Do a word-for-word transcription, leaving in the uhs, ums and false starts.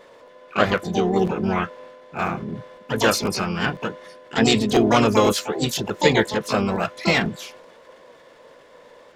I'd have to do a little bit more um, adjustments on that, but I need to do one of those for each of the fingertips on the left hand.